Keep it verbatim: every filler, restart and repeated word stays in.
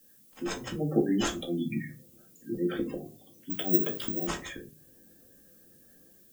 Les sentiments pour lui sont ambigus, le mépris pour l'autre, tout en le taquinant sexuellement.